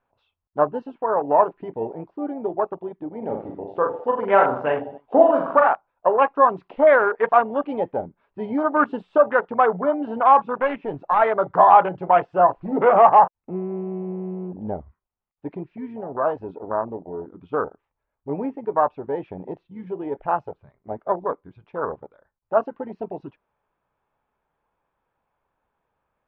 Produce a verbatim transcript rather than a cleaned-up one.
Now this is where a lot of people, including the What the Bleep Do We Know people, start flipping out and saying, holy crap, electrons care if I'm looking at them. The universe is subject to my whims and observations. I am a god unto myself. mm, no. The confusion arises around the word observe. When we think of observation, it's usually a passive thing, like, oh look, there's a chair over there. That's a pretty simple situation.